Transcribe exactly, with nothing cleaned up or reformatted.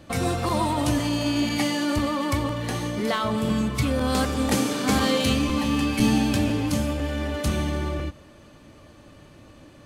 cô liêu lòng chợt